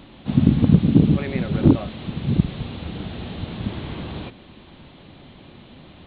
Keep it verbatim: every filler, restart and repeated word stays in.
What do you mean a red bus?